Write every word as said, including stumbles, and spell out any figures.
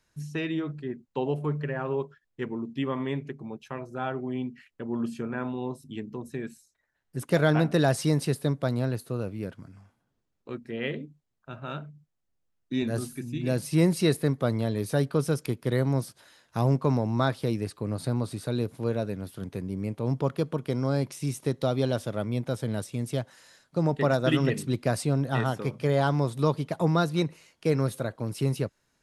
serio que todo fue creado evolutivamente como Charles Darwin, evolucionamos y entonces... Es que realmente ah, la ciencia está en pañales todavía, hermano. Ok, ajá. Y entonces la, que sí. La ciencia está en pañales. Hay cosas que creemos aún como magia y desconocemos y sale fuera de nuestro entendimiento. ¿Aún por qué? Porque no existe todavía las herramientas en la ciencia como que para expliquen. Darle una explicación, ajá, que creamos lógica, o más bien que nuestra conciencia